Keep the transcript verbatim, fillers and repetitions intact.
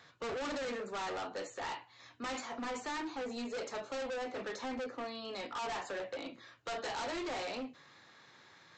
But one of the reasons why I love this set, my, t my son has used it to play with and pretend to clean and all that sort of thing. But the other day,